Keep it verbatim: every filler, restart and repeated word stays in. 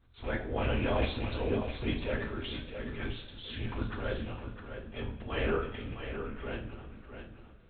It's like, why don't y'all listen to old Fleet Deckers, Deckers, Super Dreadnought, and Blair, and Blair, and Dreadnought.